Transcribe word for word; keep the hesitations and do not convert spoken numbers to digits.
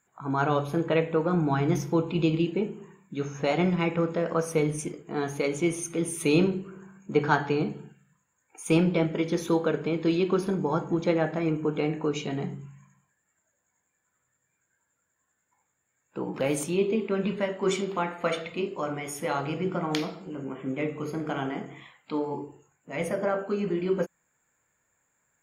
हमारा option correct होगा minus forty degree पे, जो फ़ारेनहाइट होता है और सेल्सियस सेल्सियस स्केल सेम दिखाते हैं, सेम टेम्परेचर शो करते हैं। तो ये क्वेश्चन बहुत पूछा जाता है, इम्पोर्टेंट क्वेश्चन है। तो गाइस ये थे पच्चीस क्वेश्चन पार्ट फर्स्ट के, और मैं इससे आगे भी कराऊंगा, लगभग हंड्रेड क्वेश्चन कराना है। तो गाइस अगर आपको ये वीडियो